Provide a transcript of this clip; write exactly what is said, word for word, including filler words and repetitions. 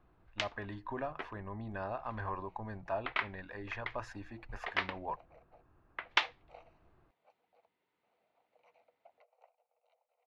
La película fue nominada a Mejor Documental en el Asia Pacific Screen Award.